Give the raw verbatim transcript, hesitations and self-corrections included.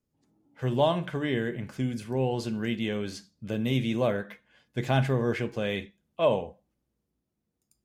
Her long career includes roles in radio's "The Navy Lark", the controversial play Oh!